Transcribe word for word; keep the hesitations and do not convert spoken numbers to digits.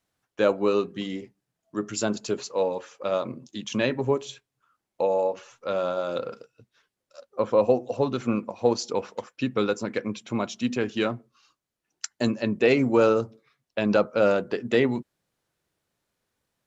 there will be representatives of um, each neighborhood, of uh, of a whole, whole different host of, of people. Let's not get into too much detail here. And, and they will end up, uh, they, they will